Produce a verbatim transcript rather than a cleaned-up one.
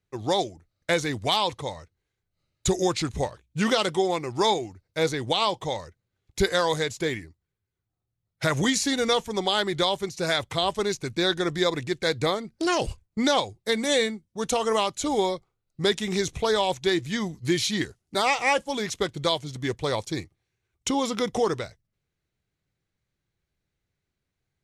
the road as a wild card to Orchard Park. You got to go on the road as a wild card to Arrowhead Stadium. Have we seen enough from the Miami Dolphins to have confidence that they're going to be able to get that done? No. No. And then we're talking about Tua making his playoff debut this year. Now, I, I fully expect the Dolphins to be a playoff team. Tua's a good quarterback.